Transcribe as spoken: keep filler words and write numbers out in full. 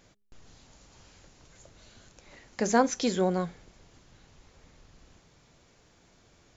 казанский зона